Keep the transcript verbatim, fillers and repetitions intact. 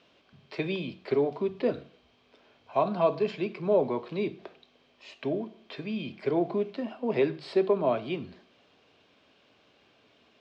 tvikråkute. Han hadde slik mågeknip, stod tvikråkute og heldt seg på magen.